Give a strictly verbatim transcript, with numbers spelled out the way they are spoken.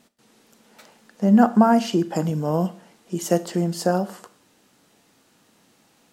"They're not my sheep any more," he said to himself.